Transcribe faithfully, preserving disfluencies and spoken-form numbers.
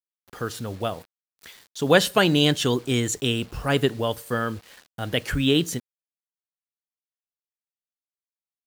personal wealth. So West Financial is a private wealth firm um, that creates